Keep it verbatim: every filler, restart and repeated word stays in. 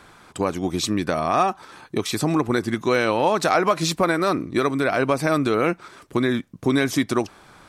도와주고 계십니다. 역시 선물로 보내드릴 거예요. 자, 알바 게시판에는 여러분들의 알바 사연들 보낼, 보낼 수 있도록